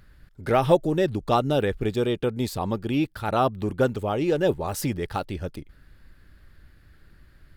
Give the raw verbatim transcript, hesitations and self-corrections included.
ગ્રાહકોને દુકાનના રેફ્રિજરેટરની સામગ્રી ખરાબ, દુર્ગંધવાળી અને વાસી દેખાતી હતી.